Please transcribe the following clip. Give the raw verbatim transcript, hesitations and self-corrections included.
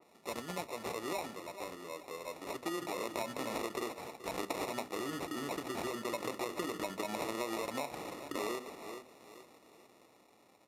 termina cuando revelando la parte de poder tanto nosotros la persona más artificial de la propuesta le planteamos a la gobierno